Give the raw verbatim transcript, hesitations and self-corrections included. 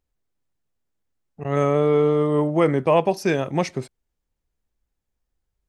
Euh, ouais, mais par rapport, c'est, moi, je peux faire.